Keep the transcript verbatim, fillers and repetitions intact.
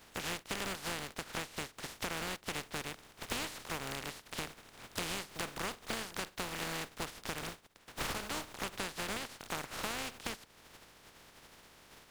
Разочарование хотелка старателей творит те скромности, есть добротно изготовленные постеры. В ходу крутой замес архаики